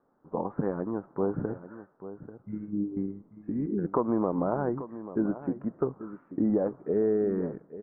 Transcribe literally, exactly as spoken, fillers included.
doce años puede ser. Y sí, con mi mamá ahí, desde chiquito. Y ya, eh,